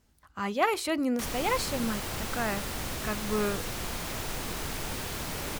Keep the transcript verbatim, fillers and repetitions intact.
А я еще не настоящая мать, такая, как бы,